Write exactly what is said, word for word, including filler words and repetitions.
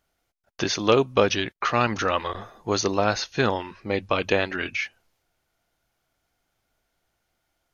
This low-budget crime drama was the last film made by Dandridge.